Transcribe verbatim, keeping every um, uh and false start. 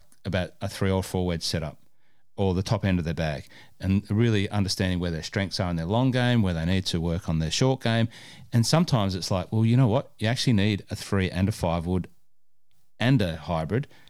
about a three or four wedge setup or the top end of their bag, and really understanding where their strengths are in their long game, where they need to work on their short game. And sometimes it's like, well, you know what? You actually need a three and a five wood and a hybrid